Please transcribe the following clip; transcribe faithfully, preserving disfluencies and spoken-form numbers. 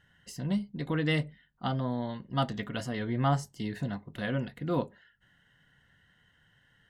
ですよね。で、これで、あの、待っててください、呼びますっていうふうなことをやるんだけど、